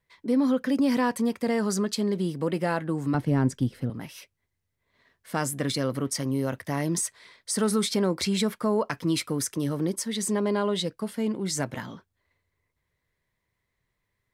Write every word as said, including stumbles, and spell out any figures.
by mohl klidně hrát některého z mlčenlivých bodyguardů v mafiánských filmech. Faz držel v ruce New York Times s rozluštěnou křížovkou a knížkou z knihovny, což znamenalo, že kofein už zabral.